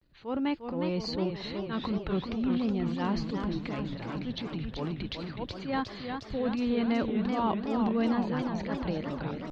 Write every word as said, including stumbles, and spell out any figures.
Forme koje su, nakon protivljenja zastupnika iz različitih političkih opcija, podijeljene u dva odvojena zakonska prijedloga.